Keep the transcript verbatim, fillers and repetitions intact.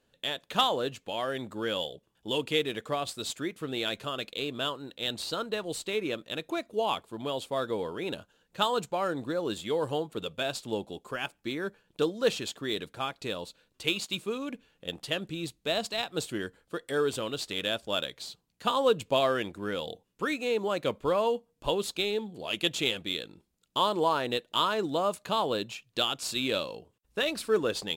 at College Bar and Grill. Located across the street from the iconic A Mountain and Sun Devil Stadium and a quick walk from Wells Fargo Arena, College Bar and Grill is your home for the best local craft beer, delicious creative cocktails, tasty food, and Tempe's best atmosphere for Arizona State athletics. College Bar and Grill. Pre-game like a pro, post-game like a champion. Online at i love college dot co. Thanks for listening.